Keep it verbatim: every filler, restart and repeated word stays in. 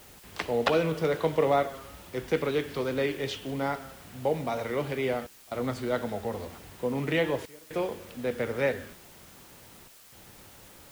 Como pueden ustedes comprobar, este proyecto de ley es una bomba de relojería para una ciudad como Córdoba, con un riesgo cierto de perder